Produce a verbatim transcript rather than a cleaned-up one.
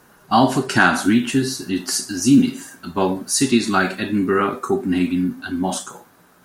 Alpha Cats reaches its zenith above cities like Edinburgh, Copenhagen and Moscow.